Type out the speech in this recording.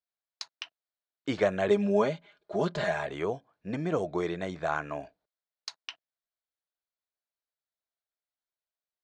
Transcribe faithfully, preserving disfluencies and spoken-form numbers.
Igana rĩmwe kuota yarĩo nĩ mĩrongo ĩrĩ na ithano.